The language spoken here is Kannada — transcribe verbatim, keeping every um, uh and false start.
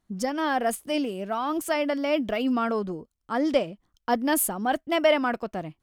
ಜನ ರಸ್ತೆಲಿ ರಾಂಗ್ ಸೈಡಲ್ಲೇ ಡ್ರೈವ್ ಮಾಡೋದು ಅಲ್ದೇ ಅದ್ನ ಸಮರ್ಥ್ನೆ ಬೇರೆ ಮಾಡ್ಕೊತಾರೆ.